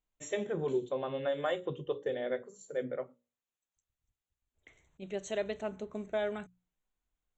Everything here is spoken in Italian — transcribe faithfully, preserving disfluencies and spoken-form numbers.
sempre voluto, ma non hai mai potuto ottenere, cosa sarebbero? Mi piacerebbe tanto comprare una